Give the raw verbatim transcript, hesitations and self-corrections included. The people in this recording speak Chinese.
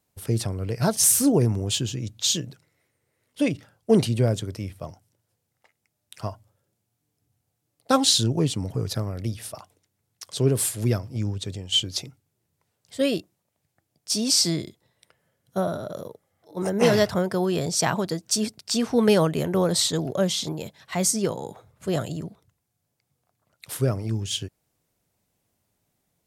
非常的累，他思维模式是一致的，所以问题就在这个地方。好，当时为什么会有这样的立法，所谓的抚养义务这件事情？所以即使呃我们没有在同一个屋檐下，或者 几, 几乎没有联络了十五二十年，还是有抚养义务。抚养义务是